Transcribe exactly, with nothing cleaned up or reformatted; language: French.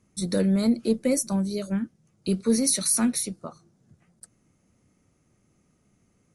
du dolmen, épaisse d'environ est posée sur cinq supports.